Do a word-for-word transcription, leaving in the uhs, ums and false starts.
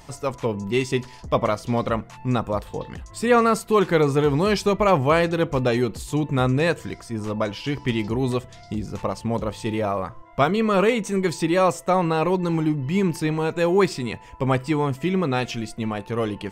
в топ десять по просмотрам на платформе. Сериал настолько разрывной, что провайдеры подают в суд на Netflix из-за больших перегрузов и из-за просмотров сериала. Помимо рейтингов, сериал стал народным любимцем этой осени. По мотивам фильма начали снимать ролики